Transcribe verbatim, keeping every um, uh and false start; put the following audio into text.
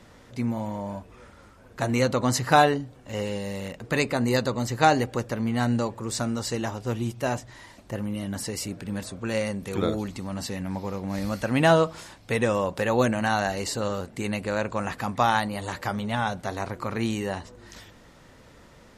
Último candidato a concejal, eh, precandidato a concejal, después terminando cruzándose las dos listas, terminé, no sé si primer suplente, claro. último, no sé, no me acuerdo cómo habíamos terminado, pero pero bueno, nada, eso tiene que ver con las campañas, las caminatas, las recorridas.